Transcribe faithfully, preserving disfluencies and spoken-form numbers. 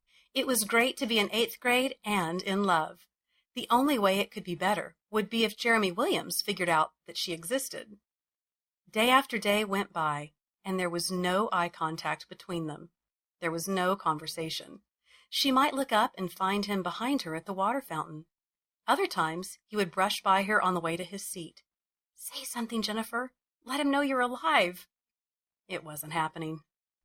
It was great to be in eighth grade and in love. The only way it could be better would be if Jeremy Williams figured out that she existed. Day after day went by, and there was no eye contact between them. There was no conversation. She might look up and find him behind her at the water fountain. Other times, he would brush by her on the way to his seat. "Say something, Jennifer. Let him know you're alive." It wasn't happening.